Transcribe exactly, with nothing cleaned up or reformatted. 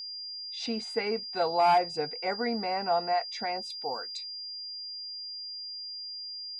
She saved the lives of every man on that transport.